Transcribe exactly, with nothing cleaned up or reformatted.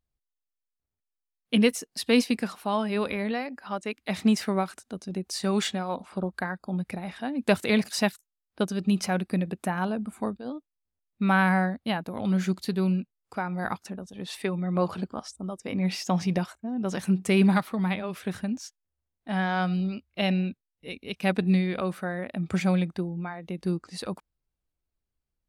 In dit specifieke geval, heel eerlijk, had ik echt niet verwacht dat we dit zo snel voor elkaar konden krijgen. Ik dacht eerlijk gezegd dat we het niet zouden kunnen betalen, bijvoorbeeld. Maar ja, door onderzoek te doen kwamen we erachter dat er dus veel meer mogelijk was dan dat we in eerste instantie dachten. Dat is echt een thema voor mij overigens. Um, en ik, ik heb het nu over een persoonlijk doel, maar dit doe ik dus ook